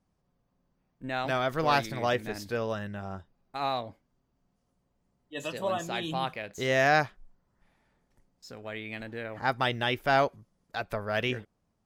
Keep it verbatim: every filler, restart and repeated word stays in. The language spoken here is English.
No. No, Everlasting Life is still in. Uh... Oh. Yeah, that's still what inside I mean. Pockets. Yeah. So what are you gonna do? Have my knife out at the ready. You're